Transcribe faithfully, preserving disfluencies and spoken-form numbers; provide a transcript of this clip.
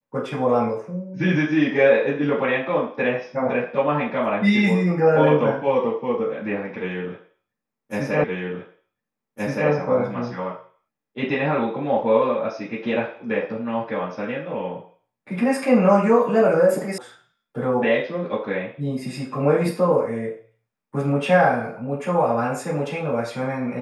Coche volando. Fu. Sí, sí, sí, que eh, lo ponían con tres, Cámara. tres tomas en cámara, Sí, sí, tipo en cámara foto, lenta. foto, foto. Dios, increíble. Sí, Ese es sabes, increíble. sí Ese, ese sabes juego es cuál es, cuál es. demasiado bueno. ¿Y tienes algún como juego así que quieras de estos nuevos que van saliendo? O... ¿Qué crees que no? Yo, la verdad es que... Pero ¿De Xbox? Ok. sí, sí, sí, como he visto, eh, pues mucha, mucho avance, mucha innovación en